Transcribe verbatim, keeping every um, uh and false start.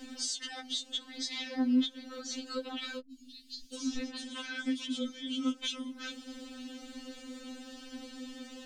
straps to his hand because he got out the